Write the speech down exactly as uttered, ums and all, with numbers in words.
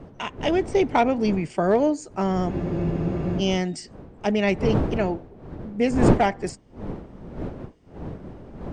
I I would say probably referrals, um, and I mean, I think, you know, business practice